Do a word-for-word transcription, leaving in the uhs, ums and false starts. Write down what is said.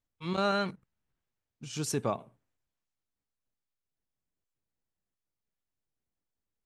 Ben, je sais pas.